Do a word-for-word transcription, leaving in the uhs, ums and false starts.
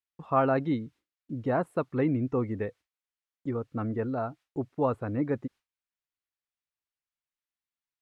ಹಾಳಾಗಿ gas supply ನಿಂತೋಗಿದೆ. ಇವತ್ ನಮ್ಗೆಲ್ಲ ಉಪ್ವಾಸನೇ ಗತಿ.